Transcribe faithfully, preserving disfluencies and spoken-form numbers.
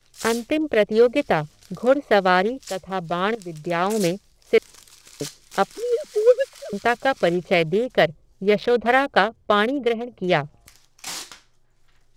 अंतिम प्रतियोगिता घुड़सवारी तथा बाण विद्याओं में अपनी अपूर्व क्षमता का परिचय देकर यशोधरा का पाणी ग्रहण किया।